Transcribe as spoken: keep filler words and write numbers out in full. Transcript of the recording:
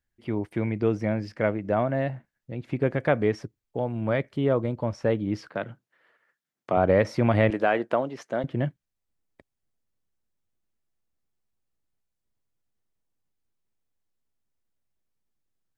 que o filme doze anos de escravidão, né? A gente fica com a cabeça, como é que alguém consegue isso, cara? Parece uma realidade tão distante, né?